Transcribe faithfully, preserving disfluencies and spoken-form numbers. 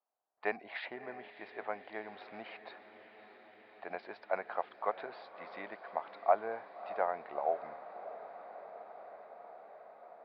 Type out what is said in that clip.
Denn ich schäme mich des Evangeliums nicht, denn es ist eine Kraft Gottes, die selig macht alle, die daran glauben.